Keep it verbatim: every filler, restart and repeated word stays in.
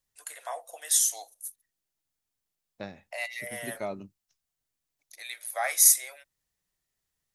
do que ele mal começou. É, isso é complicado. Ele vai ser um